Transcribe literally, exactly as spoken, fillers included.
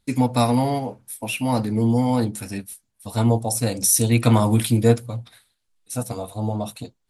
Physiquement parlant, franchement, à des moments, il me faisait vraiment penser à une série comme un Walking Dead, quoi. Et ça, ça m'a vraiment marqué.